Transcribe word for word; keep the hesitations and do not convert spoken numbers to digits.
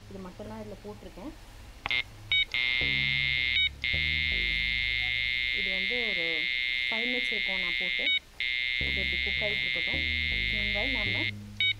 இது மட்டும்தான் இதில் போட்டிருக்கேன். இது வந்து ஒரு ஃபைவ் மினிட்ஸ் இருக்கும் நான் போட்டு. இது இப்படி குக் ஆகிட்டு இருக்கட்டும். மீன்வைல் நம்ம